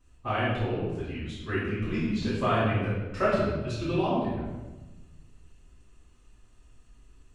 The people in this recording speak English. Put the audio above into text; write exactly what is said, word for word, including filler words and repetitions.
I am told that he was greatly pleased at finding that Tretton is to belong to him.